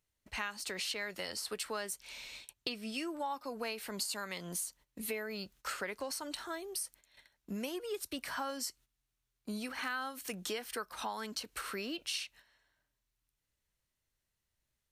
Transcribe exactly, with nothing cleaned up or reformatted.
pastor share this, which was, if you walk away from sermons very critical sometimes, maybe it's because you have the gift or calling to preach,